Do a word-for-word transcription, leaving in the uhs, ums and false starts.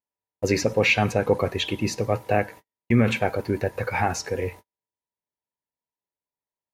Az iszapos sáncárkokat is kitisztogatták, gyümölcsfákat ültettek a ház köré.